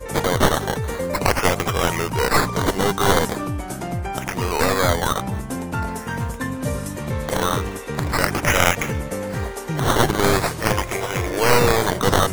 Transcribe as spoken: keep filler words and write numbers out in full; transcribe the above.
I moved there. No good. I can move wherever I want. Track to track. I can move anything I want and go down